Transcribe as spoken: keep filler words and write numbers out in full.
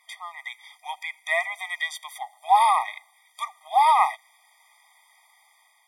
eternity will be better than it is before. Why? But why?